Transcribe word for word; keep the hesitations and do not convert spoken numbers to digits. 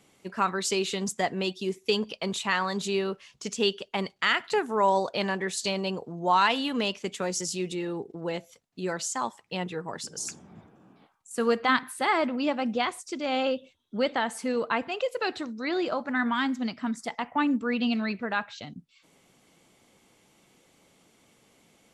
conversations that make you think and challenge you to take an active role in understanding why you make the choices you do with yourself and your horses. So with that said, we have a guest today with us who I think is about to really open our minds when it comes to equine breeding and reproduction.